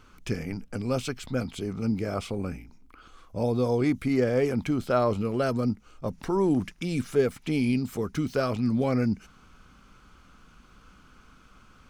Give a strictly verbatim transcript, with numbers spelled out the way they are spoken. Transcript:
and less expensive than gasoline. Although E P A in two thousand eleven approved E fifteen for two thousand one and